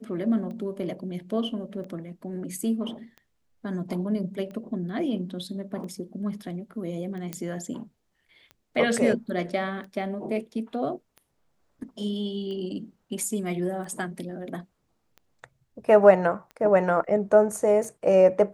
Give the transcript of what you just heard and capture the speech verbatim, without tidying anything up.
problema, no tuve pelea con mi esposo, no tuve pelea con mis hijos, o sea, no tengo ningún pleito con nadie, entonces me pareció como extraño que hoy haya amanecido así. Pero Ok, sí, doctora, ya, ya noté aquí todo y, y sí, me ayuda bastante, la verdad. qué bueno, qué bueno. Entonces, eh, te